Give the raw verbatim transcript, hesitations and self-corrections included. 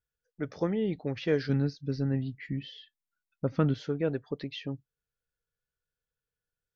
Le premier est confié à Jonas Basanavičius afin de sauvegarde et protection.